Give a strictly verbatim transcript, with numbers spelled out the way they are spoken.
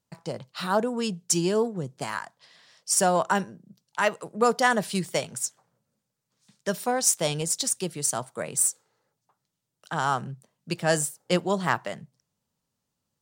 How do we deal with that? So I'm, I wrote down a few things. The first thing is just give yourself grace, um, because it will happen.